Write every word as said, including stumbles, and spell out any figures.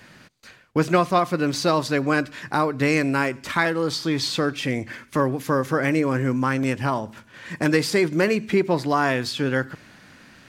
With no thought for themselves, they went out day and night, tirelessly searching for, for, for anyone who might need help. And they saved many people's lives through their